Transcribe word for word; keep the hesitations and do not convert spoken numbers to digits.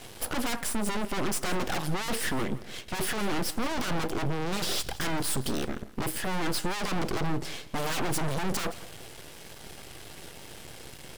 aufgewachsen sind, wir uns damit auch wohlfühlen. Wir fühlen uns wohl damit, eben nicht anzugeben. Wir fühlen uns wohl damit, eben, naja, in unserem Hintergrund